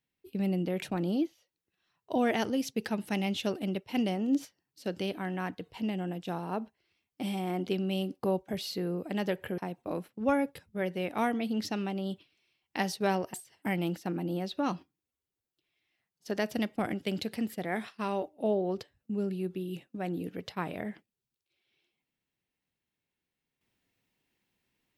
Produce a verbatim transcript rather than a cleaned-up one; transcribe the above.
even in their twenties, or at least become financial independent so they are not dependent on a job, and they may go pursue another type of work where they are making some money as well as earning some money as well. So that's an important thing to consider. How old will you be when you retire?